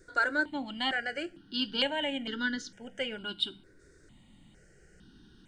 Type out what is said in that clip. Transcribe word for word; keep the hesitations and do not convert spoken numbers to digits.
పరమాత్మ ఉన్నారన్నదే ఈ దేవాలయ నిర్మాణ స్ఫూర్తి ఉండొచ్చు.